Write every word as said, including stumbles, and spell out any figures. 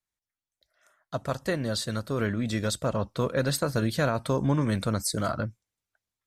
Appartenne al senatore Luigi Gasparotto ed è stato dichiarato monumento nazionale.